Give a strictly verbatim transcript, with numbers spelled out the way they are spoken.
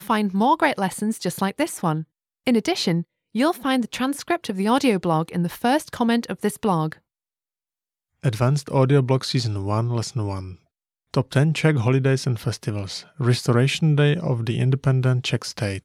find more great lessons just like this one. In addition, you'll find the transcript of the audio blog in the first comment of this blog. Advanced Audio Blog Season one, Lesson one. Top ten Czech Holidays and Festivals. Restoration Day of the Independent Czech State.